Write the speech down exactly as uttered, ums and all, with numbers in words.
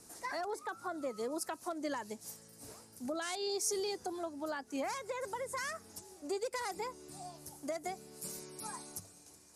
अरे उसका फोन दे दे, उसका फोन दिला दे। बुलाई इसलिए तुम लोग बुलाती है। दे बड़ी सा दीदी का है, दे दे दे